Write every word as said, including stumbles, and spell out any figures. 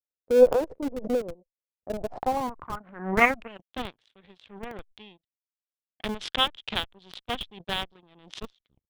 They will ask for his name, and bestow upon him rare gold thanks for his heroic deed. And the Scotch cat was especially babbling and insistent.